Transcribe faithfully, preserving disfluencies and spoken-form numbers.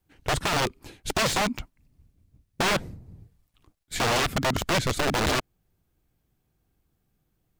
Der er skrevet, spis sundt. Ja, siger jeg, fordi du spiser så det.